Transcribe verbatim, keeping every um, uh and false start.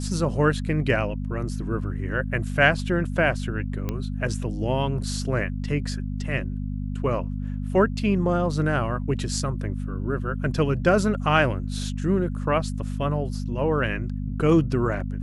This is a horse can gallop runs the river here, and faster and faster it goes as the long slant takes it ten, twelve, fourteen miles an hour, which is something for a river, until a dozen islands strewn across the funnel's lower end goad the rapid.